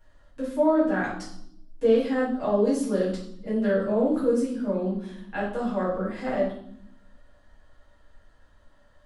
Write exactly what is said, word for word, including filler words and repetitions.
Before that, they had always lived in their own cozy home at the harbor head.